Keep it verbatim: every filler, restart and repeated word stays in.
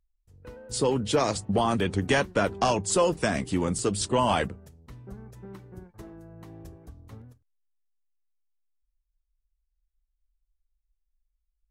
So just wanted to get that out, so thank you and subscribe.